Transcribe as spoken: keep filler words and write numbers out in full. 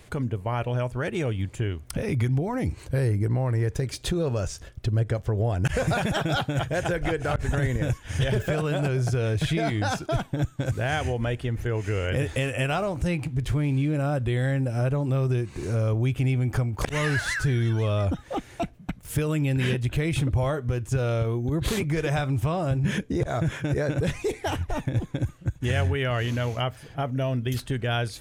Welcome to Vital Health Radio, you two. Hey, good morning. Hey, good morning. It takes two of us to make up for one. That's how good Doctor Green is. Yeah. Fill in those uh, shoes. That will make him feel good. And, and, and I don't think between you and I, Darren, I don't know that uh, we can even come close to uh, filling in the education part, but uh, we're pretty good at having fun. Yeah. Yeah. Yeah, we are. You know, I've I've known these two guys